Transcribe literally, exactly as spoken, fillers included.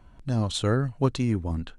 Now, sir, what do you want?